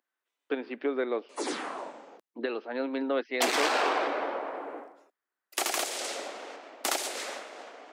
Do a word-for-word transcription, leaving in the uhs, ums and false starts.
principios de los de los años mil novecientos.